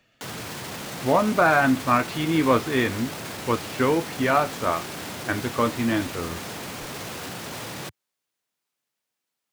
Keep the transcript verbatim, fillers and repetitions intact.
One band Martini was in was Joe Piazza and the Continentals.